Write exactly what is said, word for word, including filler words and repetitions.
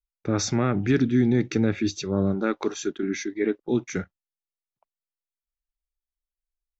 Тасма бир дүйнө кинофестивалында көрсөтүлүшү керек болчу.